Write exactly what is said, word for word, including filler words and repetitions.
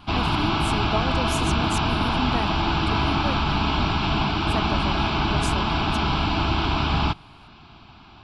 I fancy Baldur's must be even better. Do you hurt me? said Beverly, her soul once more.